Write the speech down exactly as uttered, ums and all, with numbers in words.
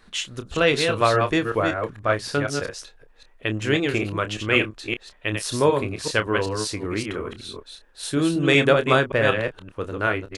the place of our bivouac by sunset, and drinking much meat, and smoking several cigarillos, soon made up my bed for the night.